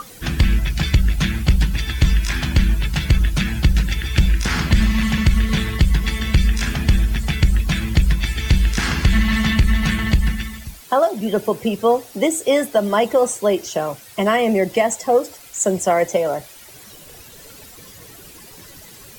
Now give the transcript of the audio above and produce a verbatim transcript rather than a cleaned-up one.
Hello, beautiful people. This is the Michael Slate Show, and I am your guest host, Sansara Taylor.